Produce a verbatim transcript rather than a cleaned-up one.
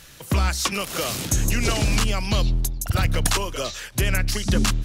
Fly snooker, you know me, I'm up like a booger. Then I treat the